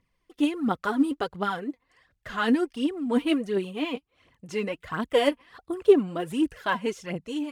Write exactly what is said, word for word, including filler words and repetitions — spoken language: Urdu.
یہ مقامی پکوان کھانوں کی مہم جوئی ہیں جنہیں کھا کر ان کی مزید خواہش رہتی ہے۔